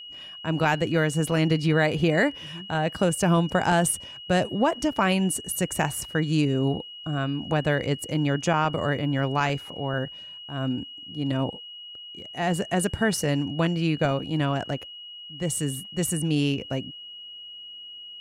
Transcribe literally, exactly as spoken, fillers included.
I'm glad that yours has landed you right here, uh, close to home for us. But what defines success for you, um, whether it's in your job or in your life or, um, you know, as as a person? When do you go, you know what, like this is this is me, like